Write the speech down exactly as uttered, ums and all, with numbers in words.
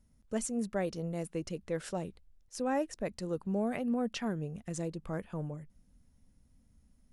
Blessings brighten as they take their flight, so I expect to look more and more charming as I depart homeward.